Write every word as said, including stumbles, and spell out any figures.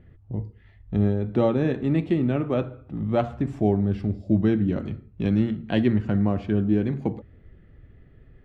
داره اینه که اینا رو باید وقتی فرمشون خوبه بیاریم. یعنی اگه میخوایم مارشال بیاریم خب